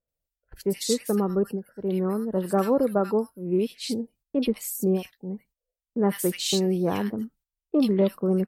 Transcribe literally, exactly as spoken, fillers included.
В тиши самобытных времен разговоры богов вечны и бессмертны, насыщены ядом и блеклыми